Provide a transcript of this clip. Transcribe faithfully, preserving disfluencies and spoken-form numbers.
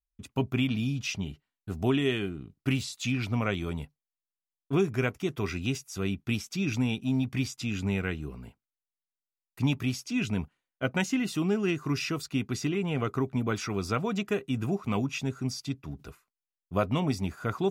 поприличней, в более престижном районе. В их городке тоже есть свои престижные и непрестижные районы. К непрестижным относились унылые хрущевские поселения вокруг небольшого заводика и двух научных институтов. В одном из них Хохлов